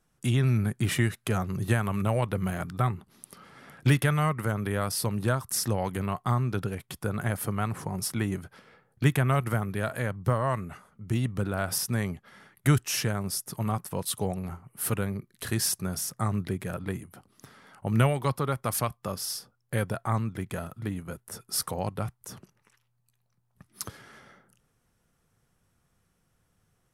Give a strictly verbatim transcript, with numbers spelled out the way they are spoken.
in i kyrkan genom nådemedlen. Lika nödvändiga som hjärtslagen och andedräkten är för människans liv, lika nödvändiga är bön, bibelläsning, gudstjänst och nattvardsgång för den kristnes andliga liv. Om något av detta fattas är det andliga livet skadat.